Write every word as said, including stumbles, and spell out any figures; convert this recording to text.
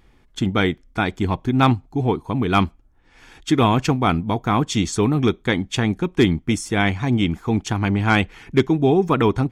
trình bày tại kỳ họp thứ năm Quốc hội khóa mười lăm. Trước đó, trong bản báo cáo chỉ số năng lực cạnh tranh cấp tỉnh P C I hai không hai hai được công bố vào đầu tháng